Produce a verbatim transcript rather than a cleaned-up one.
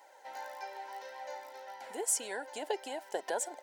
This year, give a gift that doesn't